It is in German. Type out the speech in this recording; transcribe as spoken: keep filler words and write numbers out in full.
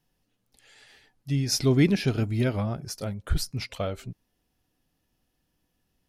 Die slowenische Riviera ist ein Küstenstreifen.